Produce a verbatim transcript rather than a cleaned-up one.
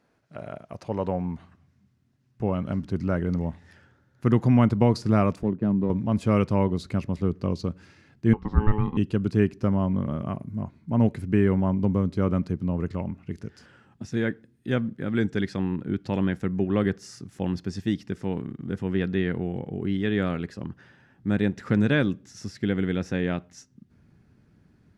att hålla dem på en, en betydligt lägre nivå. För då kommer man tillbaka till det här att folk ändå, man kör ett tag och så kanske man slutar. Och så, det är inte som en ICA-butik där man, ja, man åker förbi och man, de behöver inte göra den typen av reklam riktigt. Alltså jag, jag, jag vill inte liksom uttala mig för bolagets form specifikt. Det får, det får vd och, och er göra liksom. Men rent generellt så skulle jag väl vilja säga att